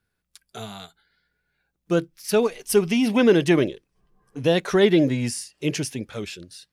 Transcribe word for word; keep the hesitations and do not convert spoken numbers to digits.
Uh, but so so these women are doing it. They're creating these interesting potions.